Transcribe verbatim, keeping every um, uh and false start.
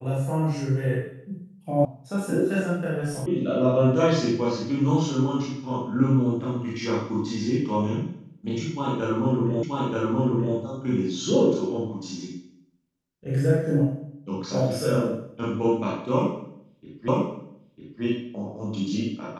À la fin, je vais prendre ça, c'est très intéressant. Oui, l'a l'avantage, c'est quoi? C'est que non seulement tu prends le montant que tu as cotisé toi-même, mais tu prends également le mon tu prends également le montant que les autres ont cotisé. Exactement. Donc ça Donc te fait ça un un bon pactole et puis et puis on on te dit: «A